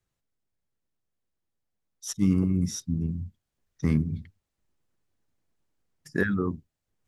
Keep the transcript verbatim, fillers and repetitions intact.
Sim, sim, sim. Você é louco.